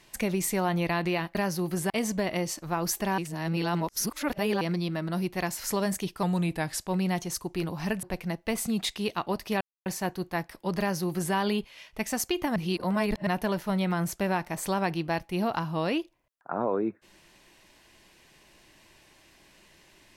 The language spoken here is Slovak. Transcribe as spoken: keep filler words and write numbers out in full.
Vysielanie rádia razu v es bé es v Austrálii za Emilamo. Jemníme mnohí teraz v slovenských komunitách spomínate skupinu Hrd, pekné pesničky a odkiaľ sa tu tak odrazu vzali. Tak sa spýtam, Omaj, na telefóne mám speváka Slava Gibartyho. Ahoj. Ahoj.